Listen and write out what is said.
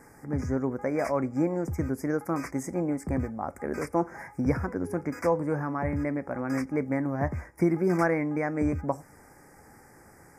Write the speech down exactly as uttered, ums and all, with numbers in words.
में ज़रूर बताइए। और ये न्यूज़ थी दूसरी दोस्तों। हम तीसरी न्यूज़ की भी बात करें दोस्तों, यहाँ पे दोस्तों टिकटॉक जो है हमारे इंडिया में परमानेंटली बैन हुआ है, फिर भी हमारे इंडिया में एक बहुत